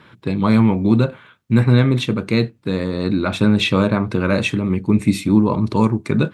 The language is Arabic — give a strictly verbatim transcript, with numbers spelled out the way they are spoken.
مَيّة موجودة، إن إحنا نعمل شبكات ل عشان الشوارع ما تغرقش لمّا يكون في سيول وأمطار وكده.